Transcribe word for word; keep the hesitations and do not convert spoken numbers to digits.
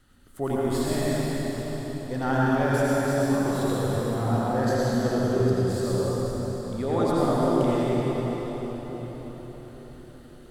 forty percent, and I invest in some other stuff. I invest in other business. So you always want to look at